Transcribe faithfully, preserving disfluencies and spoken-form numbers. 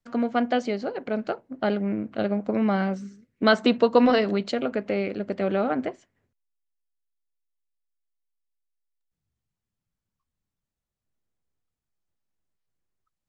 como fantasioso de pronto, algún, algo como más, más tipo como de Witcher, lo que te, lo que te hablaba antes.